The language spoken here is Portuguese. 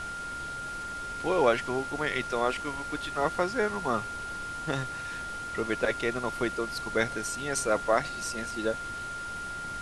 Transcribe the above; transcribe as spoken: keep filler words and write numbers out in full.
Pô, eu acho que eu vou comer. Então acho que eu vou continuar fazendo, mano. Aproveitar que ainda não foi tão descoberta assim essa parte de ciência já.